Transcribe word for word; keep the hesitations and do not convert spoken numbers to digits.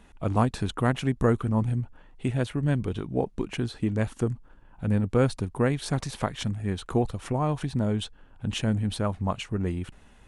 A light has gradually broken on him. He has remembered at what butcher's he left them, and in a burst of grave satisfaction he has caught a fly off his nose and shown himself much relieved.